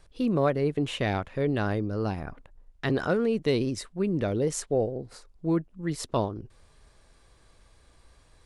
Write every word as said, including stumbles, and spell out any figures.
He might even shout her name aloud, and only these windowless walls would respond.